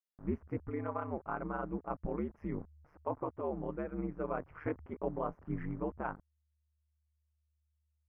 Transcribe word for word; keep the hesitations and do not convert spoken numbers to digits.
disciplinovanú armádu a políciu s ochotou modernizovať všetky oblasti života.